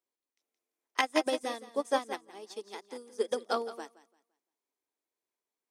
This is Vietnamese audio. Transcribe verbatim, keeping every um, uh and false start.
Azerbaijan, quốc gia nằm ngay trên ngã tư giữa Đông Âu và